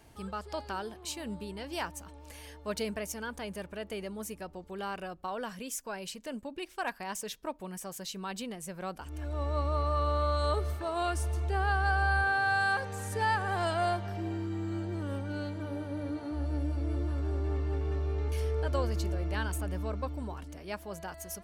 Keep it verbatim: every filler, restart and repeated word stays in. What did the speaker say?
schimbat total și în bine viața. Vocea impresionantă a interpretei de muzică populară Paula Hriscu a ieșit în public fără ca ea să-și propună sau să-și imagineze vreodată. A fost dat să La douăzeci și doi de ani a stat de vorbă cu moartea. I-a fost dat să